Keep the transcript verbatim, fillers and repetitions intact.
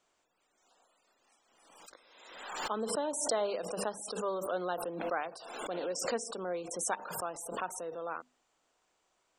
On the first day of the festival of unleavened bread, when it was customary to sacrifice the Passover lamb,